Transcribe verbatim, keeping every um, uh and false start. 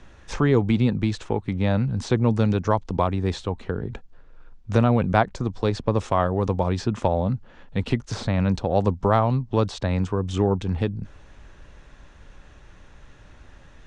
Three obedient beast folk again and signaled them to drop the body they still carried. Then I went back to the place by the fire where the bodies had fallen and kicked the sand until all the brown blood stains were absorbed and hidden.